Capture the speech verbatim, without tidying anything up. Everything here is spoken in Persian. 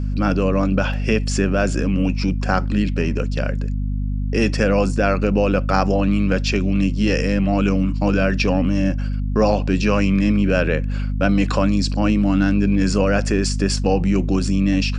مداران به حفظ وضع موجود تقلیل پیدا کرده. اعتراض در قبال قوانین و چگونگی اعمال اونها در جامعه راه به جایی نمیبره و مکانیزم‌هایی مانند نظارت استصوابی و گزینش